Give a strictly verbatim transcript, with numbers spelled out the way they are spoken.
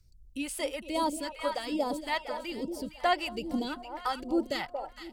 इस इतिहासक खुदाई आस्तै तुं'दी उत्सुकता गी दिक्खना अद्भुत ऐ!